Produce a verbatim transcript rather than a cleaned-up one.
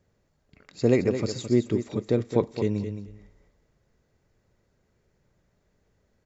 Select the fastest way to Hotel Fort Canning.